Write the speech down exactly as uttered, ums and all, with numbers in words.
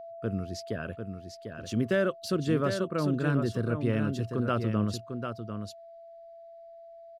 per non rischiare, per non rischiare. Il cimitero sorgeva, il cimitero sopra, sorgeva un grande sopra terrapieno, un grande circondato, terrapieno da uno, circondato da uno